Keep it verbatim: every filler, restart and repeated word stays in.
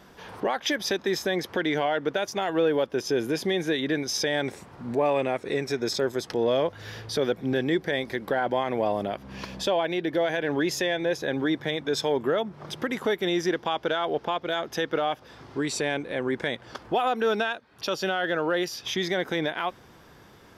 Rock chips hit these things pretty hard, but that's not really what this is. This means that you didn't sand well enough into the surface below so that the new paint could grab on well enough. So I need to go ahead and resand this and repaint this whole grill. It's pretty quick and easy to pop it out. We'll pop it out, tape it off, resand, and repaint. While I'm doing that, Chelsea and I are gonna race. She's gonna clean the out